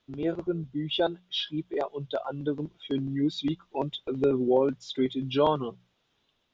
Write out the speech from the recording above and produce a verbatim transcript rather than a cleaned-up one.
In mehreren Büchern schrieb er unter anderem für Newsweek und The Wall Street Journal.